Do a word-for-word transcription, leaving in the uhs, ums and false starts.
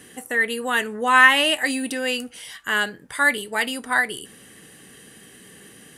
thirty-one. Why are you doing um, party? Why do you party?